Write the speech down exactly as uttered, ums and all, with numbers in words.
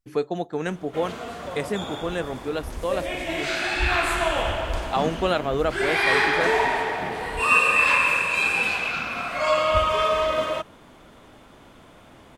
fue como que un empujón. Ese empujón le rompió las, todas las costillas. Aún con la armadura puesta.